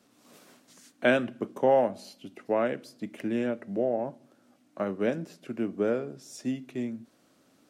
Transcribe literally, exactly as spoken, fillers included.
And because the tribes declared war, I went to the well seeking